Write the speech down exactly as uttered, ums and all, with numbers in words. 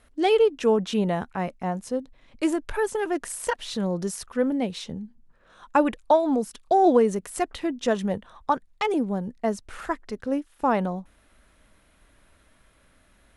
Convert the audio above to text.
"Lady Georgina," I answered, "is a person of exceptional discrimination. I would almost always accept her judgment on anyone as practically final."